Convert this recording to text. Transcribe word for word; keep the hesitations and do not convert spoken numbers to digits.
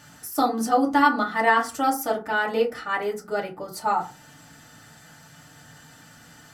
सम्झौता महाराष्ट्र सरकारले खारेज गरेको छ।